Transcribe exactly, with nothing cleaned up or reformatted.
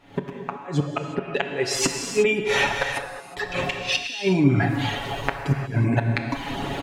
And they simply shame.